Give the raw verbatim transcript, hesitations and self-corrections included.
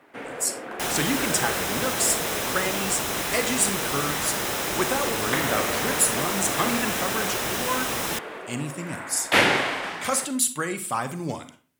So you can tackle nooks, crannies, edges, and curves without worrying about drips, runs, uneven coverage, or anything else. Custom Spray five in one.